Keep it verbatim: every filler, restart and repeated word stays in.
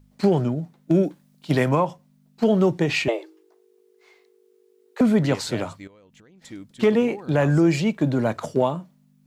pour nous ou qu'il est mort pour nos péchés. Que veut dire cela? Quelle est la logique de la croix